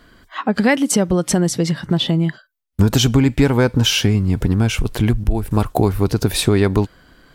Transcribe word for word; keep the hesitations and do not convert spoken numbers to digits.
А какая для тебя была ценность в этих отношениях? Ну, это же были первые отношения, понимаешь? Вот любовь, морковь, вот это все. Я был